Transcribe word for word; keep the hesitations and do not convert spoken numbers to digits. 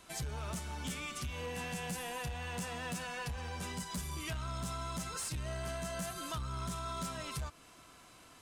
这一天，让血脉